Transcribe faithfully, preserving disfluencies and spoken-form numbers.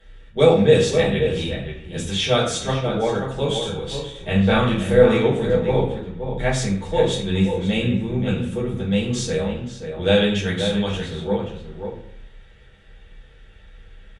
Well missed, ended he, as the shot struck the water close to us, and bounded fairly over the boat, passing close beneath the main boom and the foot of the mainsail, without injuring so much as the rope.